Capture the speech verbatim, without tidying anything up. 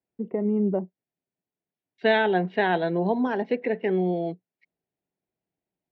الكمين ده. فعلًا، فعلًا، وهُم على فكرة كانوا